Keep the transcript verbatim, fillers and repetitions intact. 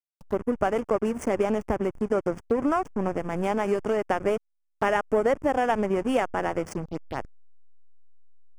por culpa del COVID se habían establecido dos turnos, uno de mañana y otro de tarde, para poder cerrar a mediodía para desinfectar.